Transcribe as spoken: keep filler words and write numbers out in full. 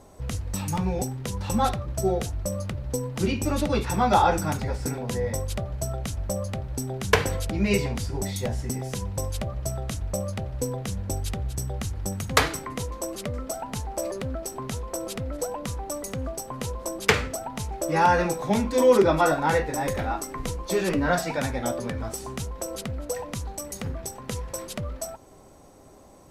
玉の玉こうグリップのところに玉がある感じがするのでイメージもすごくしやすいです。いやーでもコントロールがまだ慣れてないから徐々に慣らしていかなきゃなと思います。